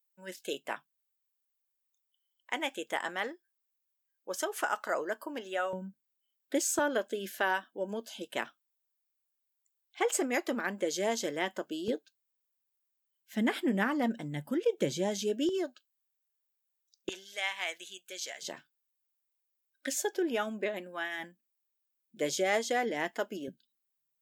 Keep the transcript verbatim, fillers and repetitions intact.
with تيتا. أنا تيتا أمل، وسوف أقرأ لكم اليوم قصة لطيفة ومضحكة. هل سمعتم عن دجاجة لا تبيض؟ فنحن نعلم أن كل الدجاج يبيض إلا هذه الدجاجة. قصة اليوم بعنوان دجاجة لا تبيض.